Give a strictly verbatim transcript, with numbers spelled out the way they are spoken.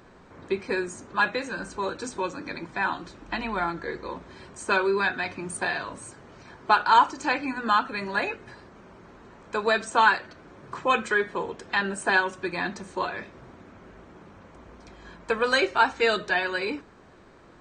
because my business, well, it just wasn't getting found anywhere on Google. So we weren't making sales. But after taking the marketing leap, the website quadrupled and the sales began to flow. The relief I feel daily